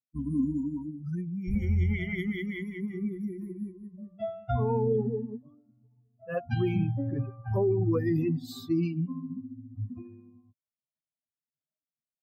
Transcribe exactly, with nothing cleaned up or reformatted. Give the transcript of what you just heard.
Oh, that we could always see